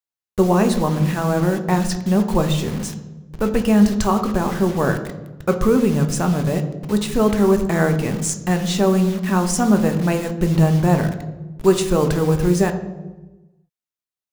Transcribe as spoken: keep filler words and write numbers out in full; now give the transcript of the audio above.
The wise woman, however, asked no questions, but began to talk about her work, approving of some of it, which filled her with arrogance, and showing how some of it might have been done better, which filled her with resentment.